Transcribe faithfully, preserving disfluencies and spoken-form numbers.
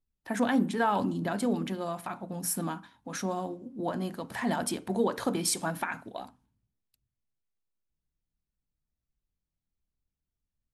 他说：“哎，你知道你了解我们这个法国公司吗？”我说：“我那个不太了解，不过我特别喜欢法国。”